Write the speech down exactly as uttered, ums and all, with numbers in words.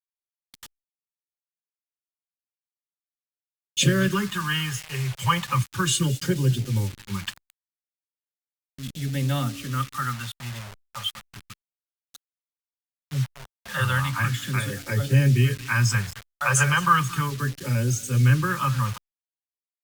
Chair, I'd like to raise a point of personal privilege at the moment. You may not. You're not part of this meeting, Councilor. Are there any questions? I, I, I can be as a as a member of Kilbert, uh, as a member of North